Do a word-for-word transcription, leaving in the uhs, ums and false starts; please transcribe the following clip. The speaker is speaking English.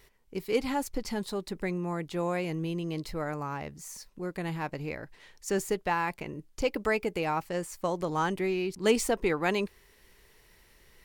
If it has potential to bring more joy and meaning into our lives, we're going to have it here. So sit back and take a break at the office, fold the laundry, lace up your running